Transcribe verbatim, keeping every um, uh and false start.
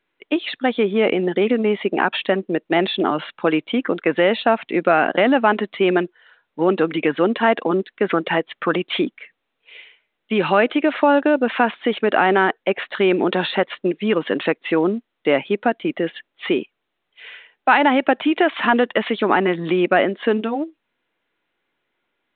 Ich spreche hier in regelmäßigen Abständen mit Menschen aus Politik und Gesellschaft über relevante Themen rund um die Gesundheit und Gesundheitspolitik. Die heutige Folge befasst sich mit einer extrem unterschätzten Virusinfektion, der Hepatitis C. Bei einer Hepatitis handelt es sich um eine Leberentzündung,